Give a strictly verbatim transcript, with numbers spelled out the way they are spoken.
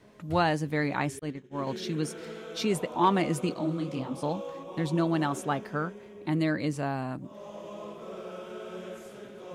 was a very isolated world. She was, she is the, Amma is the only damsel. There's no one else like her. And there is a,